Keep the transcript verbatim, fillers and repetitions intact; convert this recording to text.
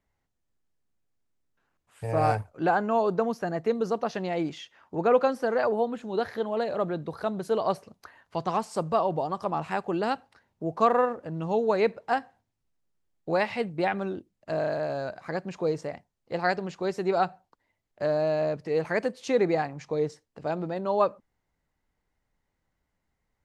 ياه. فلانه هو قدامه سنتين بالظبط عشان يعيش، وجاله كانسر رئه وهو مش مدخن ولا يقرب للدخان بصله اصلا. فتعصب بقى وبقى ناقم على الحياه كلها، وقرر ان هو يبقى واحد بيعمل آه حاجات مش كويسه. يعني ايه الحاجات المش كويسه دي بقى؟ آه بت... الحاجات اللي بتتشرب يعني مش كويسه، انت فاهم، بما ان هو